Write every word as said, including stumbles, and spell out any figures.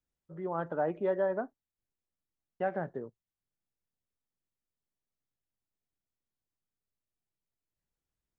अभी वहाँ ट्राई किया जाएगा, क्या कहते हो?